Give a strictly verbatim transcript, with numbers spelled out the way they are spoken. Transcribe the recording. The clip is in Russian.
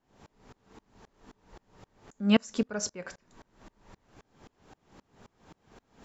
Невский проспект.